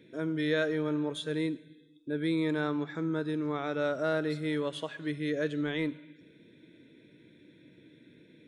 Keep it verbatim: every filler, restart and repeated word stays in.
الأنبياء والمرسلين نبينا محمد وعلى آله وصحبه أجمعين.